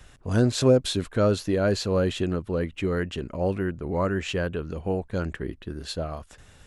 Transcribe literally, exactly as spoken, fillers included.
Landslips have caused the isolation of Lake George and altered the watershed of the whole country to the south.